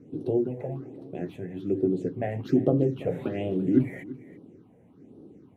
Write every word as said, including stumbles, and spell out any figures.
todo bem, cara? Mansion, just looked at me and said, man, Super Melchor, man, dude.